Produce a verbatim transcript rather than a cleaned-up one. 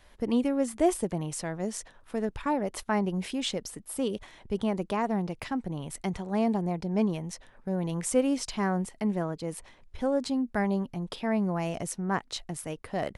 But neither was this of any service, for the pirates, finding few ships at sea, began to gather into companies and to land on their dominions, ruining cities, towns, and villages, pillaging, burning, and carrying away as much as they could.